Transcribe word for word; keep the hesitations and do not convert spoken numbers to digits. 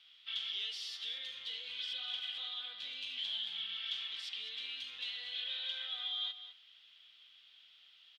Yesterdays are far behind. It's getting better.